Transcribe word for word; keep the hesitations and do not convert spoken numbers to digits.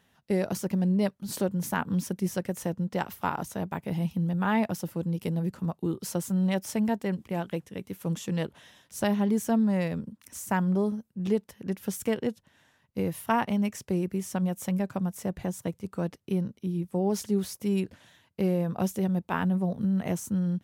Øh, og så kan man nemt slå den sammen, så de så kan tage den derfra, og så jeg bare kan have hende med mig, og så få den igen, når vi kommer ud. Så sådan, jeg tænker, at den bliver rigtig, rigtig funktionel. Så jeg har ligesom øh, samlet lidt, lidt forskelligt øh, fra N X Baby, som jeg tænker kommer til at passe rigtig godt ind i vores livsstil. Øh, også det her med barnevognen er sådan